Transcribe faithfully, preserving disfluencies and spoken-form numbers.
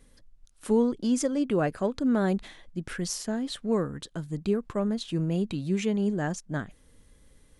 Full easily do I call to mind the precise words of the dear promise you made to Eugenie last night.